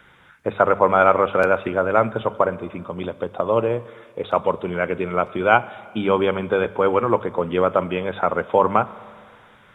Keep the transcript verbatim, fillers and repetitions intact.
esa reforma de la Rosaleda siga adelante, esos cuarenta y cinco mil espectadores, esa oportunidad que tiene la ciudad y obviamente después, bueno, lo que conlleva también esa reforma